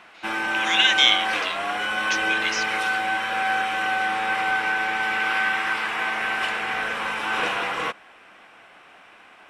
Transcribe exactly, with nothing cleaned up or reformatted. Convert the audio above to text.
논란이 주변에 있습니다.